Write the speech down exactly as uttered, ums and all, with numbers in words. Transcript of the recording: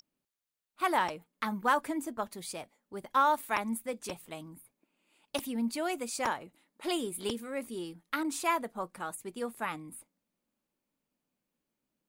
Hello and welcome to Bottleship with our friends the Jifflings. If you enjoy the show, please leave a review and share the podcast with your friends.